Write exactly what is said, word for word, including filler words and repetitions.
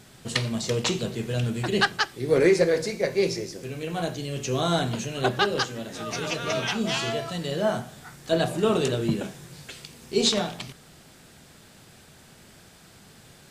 Son demasiado chicas, estoy esperando que crezca. Y bueno, ¿esa no es chica? ¿Qué es eso? Pero mi hermana tiene ocho años, yo no la puedo llevar a hacer eso. Ella tiene quince, ya está en la edad, está en la flor de la vida. Ella...